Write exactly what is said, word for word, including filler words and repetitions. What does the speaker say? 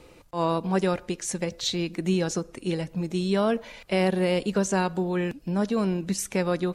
a Magyar Pék Szövetség díjazott életműdíjjal. Erre igazából nagyon büszke vagyok,